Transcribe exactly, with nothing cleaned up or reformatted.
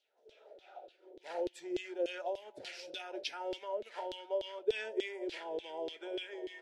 ما تیر آتش در کمان آماده ایم آماده ایم